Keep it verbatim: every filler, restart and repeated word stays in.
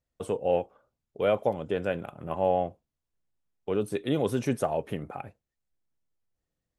说哦，我要逛的店在哪，然后我就直接，因为我是去找品牌，